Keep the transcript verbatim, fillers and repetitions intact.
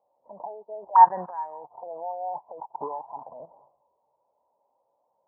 Composer Gavin Bryars for the Royal Shakespeare Company.